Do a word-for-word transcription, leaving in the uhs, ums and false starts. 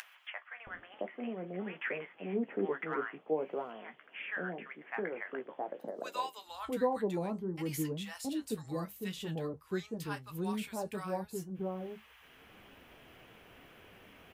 Check for any remaining space and retrace it before drying. And be sure to read the fabric care label. With all the laundry, With all the laundry we're doing, any suggestions for more efficient or green type of washers and dryers?